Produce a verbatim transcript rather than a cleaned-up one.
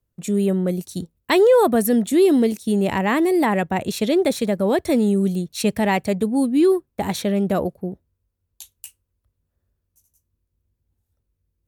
Juyin mulki. An yi wa Bazoum juyin mulki ne a ranar Laraba ashirin da shida ga watan Yuli shekara ta dubu biyu da ashirin da uku.